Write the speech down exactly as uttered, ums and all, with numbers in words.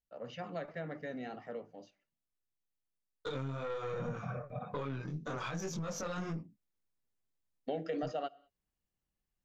رشح لك كام مكان يعني حلو في مصر. أه قول لي، انا حاسس مثلا. ممكن مثلا